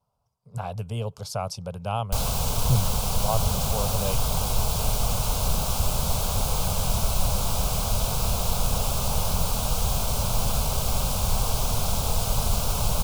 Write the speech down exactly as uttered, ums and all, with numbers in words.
nou, de wereldprestatie bij de dames. We hadden het vorige week.